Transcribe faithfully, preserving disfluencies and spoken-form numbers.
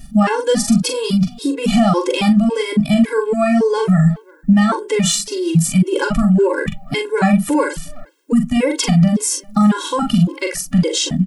While thus detained, he beheld Anne Boleyn and her royal lover mount their steeds in the upper ward and ride forth, with their attendants, on a hawking expedition.